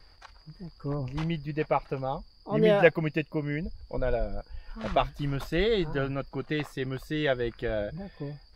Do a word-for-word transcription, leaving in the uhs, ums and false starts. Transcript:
D'accord. Limite du département, on limite à... de la communauté de communes. On a la, ah. la partie Messé et de notre côté c'est Messé avec... Euh,